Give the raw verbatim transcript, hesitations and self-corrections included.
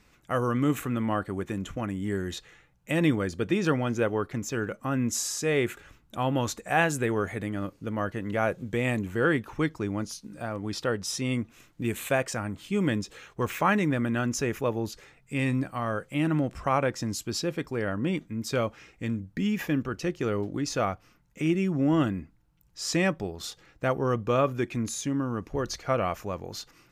are removed from the market within twenty years anyways. But these are ones that were considered unsafe almost as they were hitting the market and got banned very quickly once uh, we started seeing the effects on humans. We're finding them in unsafe levels in our animal products and specifically our meat. And so in beef in particular, we saw eighty-one samples that were above the Consumer Reports cutoff levels.